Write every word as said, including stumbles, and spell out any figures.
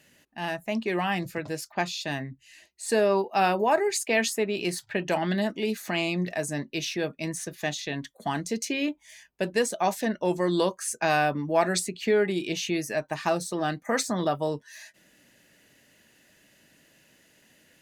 Uh, thank you, Ryan, for this question. So uh, water scarcity is predominantly framed as an issue of insufficient quantity, but this often overlooks um, water security issues at the household and personal level